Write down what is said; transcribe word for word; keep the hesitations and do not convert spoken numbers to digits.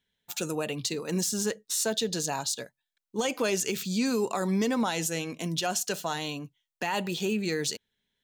after the wedding too. And this is a, such a disaster. Likewise, if you are minimizing and justifying bad behaviors